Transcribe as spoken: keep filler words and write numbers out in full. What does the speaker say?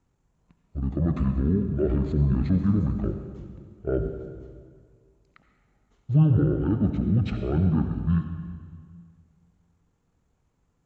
我哋今日祈禱乃係奉耶穌基督名求，阿門。Wilma係一個早產嘅 B B。